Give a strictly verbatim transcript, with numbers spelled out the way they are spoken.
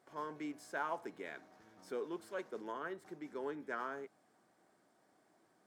Palm Beach South again. So it looks like the lines could be going down